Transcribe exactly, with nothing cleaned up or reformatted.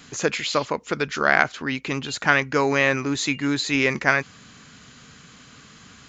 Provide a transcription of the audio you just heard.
set yourself up for the draft where you can just kind of go in loosey-goosey and kind of